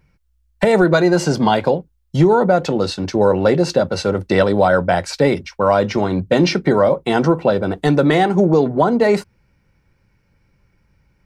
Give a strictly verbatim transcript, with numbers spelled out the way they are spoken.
Hey everybody, this is Michael. You are about to listen to our latest episode of Daily Wire Backstage, where I join Ben Shapiro, Andrew Klavan, and the man who will one day